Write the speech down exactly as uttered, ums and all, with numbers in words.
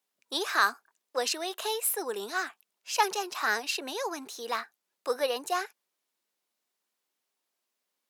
你好，我是 V K 四五零二，上战场是没有问题啦，不过人家